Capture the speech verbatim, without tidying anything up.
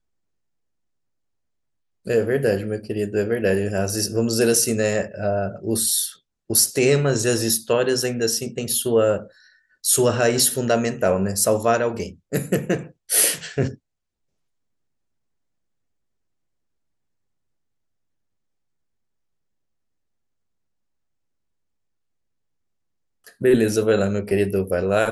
É verdade, meu querido, é verdade. Às vezes, vamos dizer assim, né? ah, os, os temas e as histórias ainda assim têm sua, sua raiz fundamental, né? Salvar alguém. Beleza, vai lá, meu querido, vai lá,